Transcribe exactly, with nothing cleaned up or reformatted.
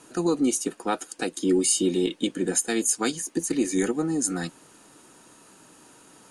готовы внести вклад в такие усилия и предоставить свои специализированные знания.